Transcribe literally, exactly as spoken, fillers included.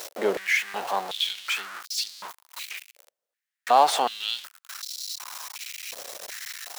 görünüşünü anlatıyorum şeyin. Daha sonra